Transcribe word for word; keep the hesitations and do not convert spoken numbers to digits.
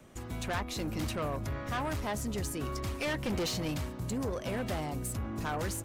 traction control, power passenger seat, air conditioning, dual airbags, power